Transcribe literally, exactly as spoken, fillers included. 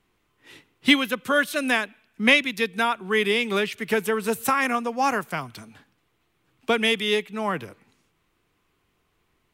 He was a person that maybe did not read English because there was a sign on the water fountain, but maybe he ignored it.